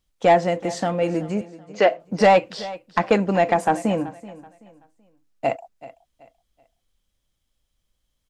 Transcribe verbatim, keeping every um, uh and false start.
que a gente chama ele de Jack, aquele boneco assassino. É,